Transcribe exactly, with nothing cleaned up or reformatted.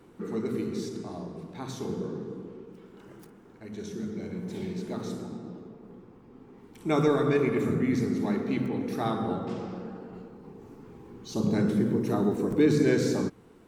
for the feast of Passover. I just read that in today's gospel. Now, there are many different reasons why people travel. Sometimes people travel for business, some